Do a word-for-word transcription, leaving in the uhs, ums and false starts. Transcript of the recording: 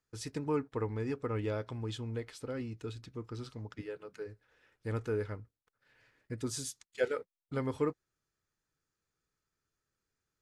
Sí tengo el promedio, pero ya como hice un extra y todo ese tipo de cosas como que ya no te, ya no te dejan. Entonces, ya lo, la mejor,